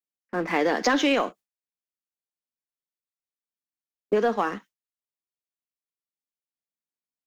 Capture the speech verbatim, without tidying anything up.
港台的张学友、刘德华。